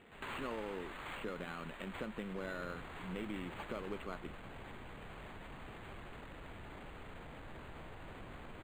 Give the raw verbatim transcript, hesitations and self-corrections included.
final showdown and something where maybe Scarlet Witch will have to